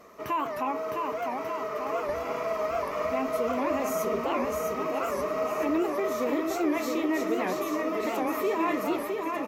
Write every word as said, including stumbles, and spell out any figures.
卡卡卡卡卡يعني ما هالسوداء أنا ما كنجهلش الماشينة البنات كتعرف فيها زيد فيها